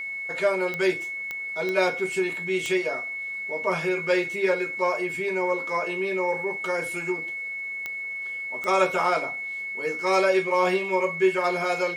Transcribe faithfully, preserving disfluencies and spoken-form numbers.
كان البيت ألا تشرك بي شيئا وطهر بيتي للطائفين والقائمين والركع السجود. وقال تعالى: وإذ قال إبراهيم رب اجعل هذا